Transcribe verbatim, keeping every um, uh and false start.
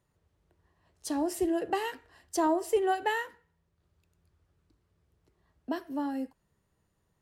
Cháu xin lỗi bác, cháu xin lỗi bác. Bác voi